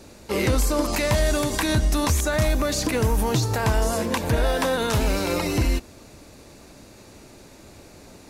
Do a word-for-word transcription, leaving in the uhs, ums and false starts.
Eu só quero que tu saibas que eu vou estar.